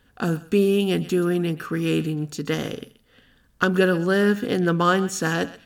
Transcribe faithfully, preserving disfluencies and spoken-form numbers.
of being and doing and creating today. I'm going to live in the mindset